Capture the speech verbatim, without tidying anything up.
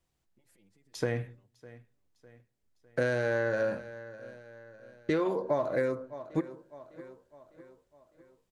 Sim. É, eu, ó, eu, por-